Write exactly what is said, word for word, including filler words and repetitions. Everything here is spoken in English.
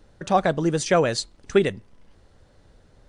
Talk, I believe his show is, tweeted.